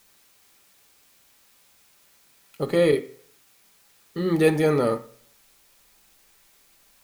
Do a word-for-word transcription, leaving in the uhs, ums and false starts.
Ok, mm, ya entiendo.